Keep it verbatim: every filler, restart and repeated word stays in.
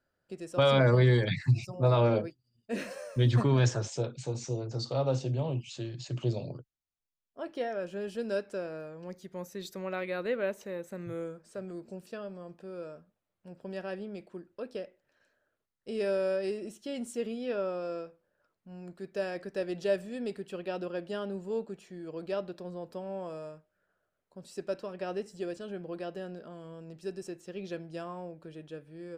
Qui était Ouais, sorti en ouais, France, oui, oui. Oui. ils Non, ont, non, euh, ouais. oui. Mais du coup, ouais, ça, ça, ça, ça, ça se regarde assez bien et puis c'est c'est plaisant, ouais. OK, bah, je je note, heu, moi qui pensais justement la regarder, voilà, c'est ça me ça me confirme un peu, heu, mon premier avis, mais cool. OK. Et heu, et est-ce qu'il y a une série, heu, mmh, que tu que tu déjà vue, mais que tu regarderais bien à nouveau, que tu regardes de temps en temps, heu, quand tu sais pas toi regarder, tu dis: «Ah bah tiens, je vais me regarder un un épisode de cette série que j'aime bien ou que j'ai déjà vu»,